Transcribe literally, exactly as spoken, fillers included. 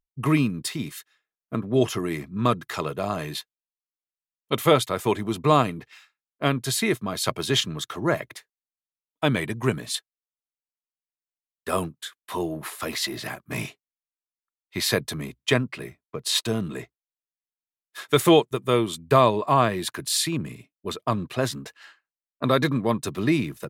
green teeth, and watery, mud-coloured eyes. At first I thought he was blind, and to see if my supposition was correct, I made a grimace. "Don't pull faces at me," he said to me gently but sternly. The thought that those dull eyes could see me was unpleasant, and I didn't want to believe that